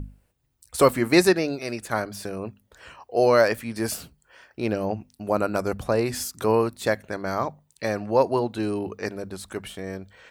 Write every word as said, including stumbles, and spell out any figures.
So if you're visiting anytime soon, or if you just, you know, want another place, go check them out. And what we'll do in the description